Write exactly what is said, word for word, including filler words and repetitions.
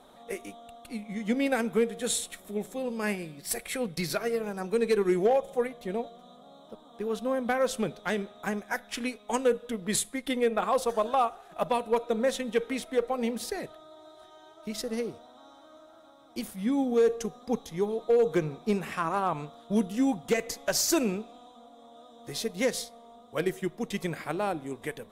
You mean I'm going to just fulfill my sexual desire and I'm going to get a reward for it, you know? There was no embarrassment. I'm, I'm actually honored to be speaking in the house of Allah about what the Messenger, peace be upon him, said. He said, hey, if you were to put your organ in haram, would you get a sin? They said, yes. Well, if you put it in halal, you'll get a